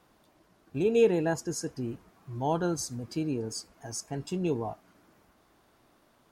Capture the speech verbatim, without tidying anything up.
Linear elasticity models materials as continua.